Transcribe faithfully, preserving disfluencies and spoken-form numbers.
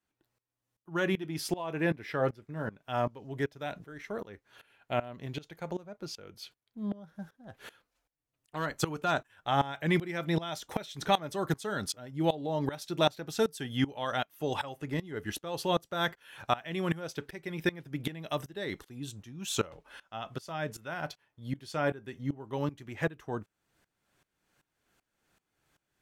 ready to be slotted into Shards of Nirn, uh, but we'll get to that very shortly um, in just a couple of episodes. All right, so with that, uh, anybody have any last questions, comments, or concerns? Uh, you all long rested last episode, so you are at full health again. You have your spell slots back. Uh, anyone who has to pick anything at the beginning of the day, please do so. Uh, besides that, you decided that you were going to be headed toward